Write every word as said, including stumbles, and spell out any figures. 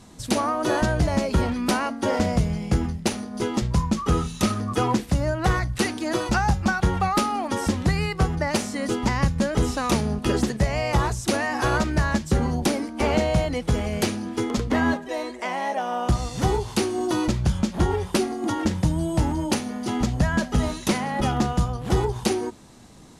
Just wanna lay in my bed. Don't feel like picking up my phone, so leave a message at the tone. Cause today I swear I'm not doing anything, nothing at all. Woo-hoo, woo-hoo, woo-hoo, nothing at all. Woo-hoo.